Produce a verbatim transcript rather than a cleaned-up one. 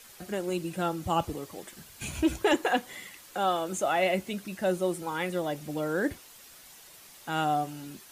definitely become popular culture. um, so I, I think because those lines are like blurred, um,